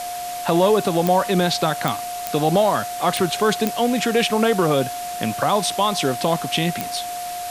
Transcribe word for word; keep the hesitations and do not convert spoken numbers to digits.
Hello at the lamar m s dot com. The Lamar, Oxford's first and only traditional neighborhood, and proud sponsor of Talk of Champions.